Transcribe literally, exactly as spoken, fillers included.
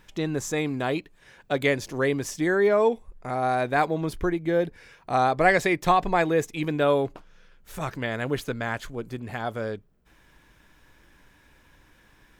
in the same night against Rey Mysterio. Uh, that one was pretty good. Uh, but I gotta say, top of my list, even though, fuck man, I wish the match w- didn't have a